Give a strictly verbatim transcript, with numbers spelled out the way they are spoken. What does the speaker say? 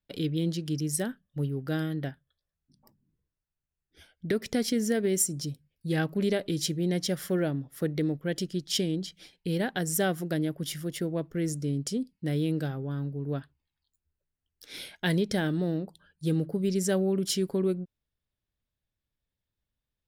ebyenjigiriza mu Uganda. Dokita Kizza Besigye yakulira ekibiina kya Forum for Democratic Change era azze avuganya ku kifo ky'obwa pulezidenti naye ng'awangulwa. Anita Among ye mukubiriza w'olukiiko lwe